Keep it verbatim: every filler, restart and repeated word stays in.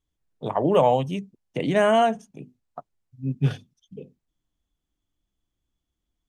lẩu đồ chứ, chỉ đó.